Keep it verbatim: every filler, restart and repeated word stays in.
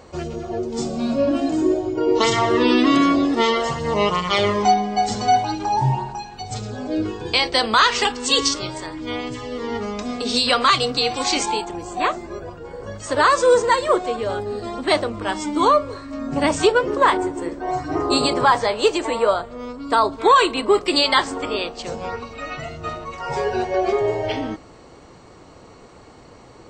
Это Маша-птичница. Ее маленькие пушистые друзья сразу узнают ее в этом простом, красивом платьице. И, едва завидев ее, толпой бегут к ней навстречу.